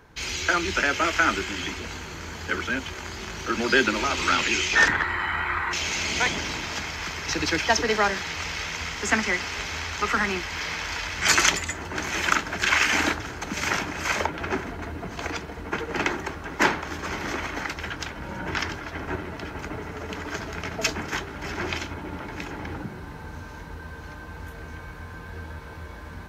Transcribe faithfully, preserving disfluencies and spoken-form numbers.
Town used to have five times as many people. Ever since, there's more dead than alive around here. Right. You said the church? That's where they brought her. The cemetery. Look for her name.